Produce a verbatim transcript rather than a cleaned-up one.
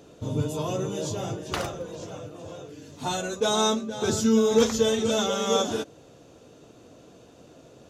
بزار میشم هر دم به شور و شیلم